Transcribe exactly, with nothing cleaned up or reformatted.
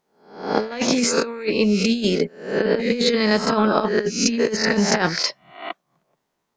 A likely story indeed, the vision in a tone of the deepest contempt.